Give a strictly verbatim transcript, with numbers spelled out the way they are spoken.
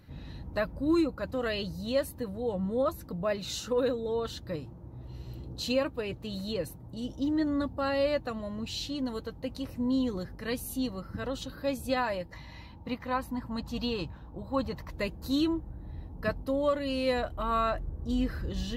Такую, которая ест его мозг большой ложкой. Черпает и ест. И именно поэтому мужчины вот от таких милых, красивых, хороших хозяек, прекрасных матерей уходят к таким, которые а, их жизнь